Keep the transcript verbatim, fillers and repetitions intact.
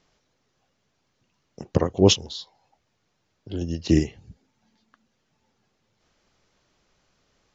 Про космос для детей.